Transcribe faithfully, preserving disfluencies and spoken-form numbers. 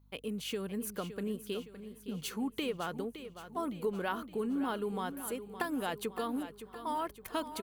Insurance company کے جھوٹے وعدوں اور گمراہ کن معلومات سے تنگ آ چکا ہوں اور تھک چکا ہوں۔